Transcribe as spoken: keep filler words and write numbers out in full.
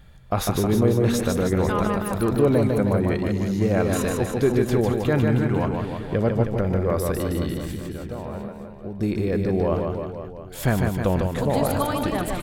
Alltså då vill man ju nästan börja gråta. Då, då längtar man ju ihjäl sig. Och det, det tråkiga nu då, jag var borta nu alltså i fyra dagar. Och det är då femton kvar.